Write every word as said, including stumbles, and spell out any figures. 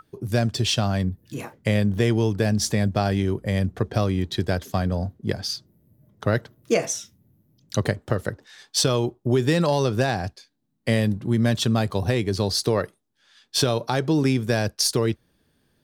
them to shine. Yeah. And they will then stand by you and propel you to that final yes. Correct? Yes. Okay, perfect. So within all of that, and we mentioned Michael Haig, his whole story. So I believe that story